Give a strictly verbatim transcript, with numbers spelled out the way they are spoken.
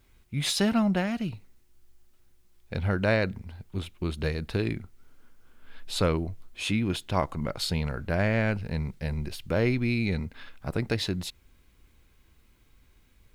You sit on Daddy. And her dad was, was dead too. So she was talking about seeing her dad and, and this baby. And I think they said